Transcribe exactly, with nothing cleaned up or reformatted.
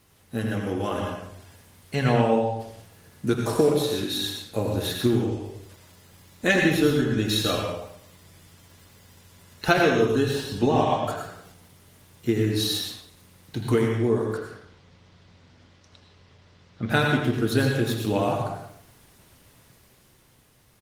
And number one, in all the courses of the school, and deservedly so. Title of this blog is The Great Work. I'm happy to present this blog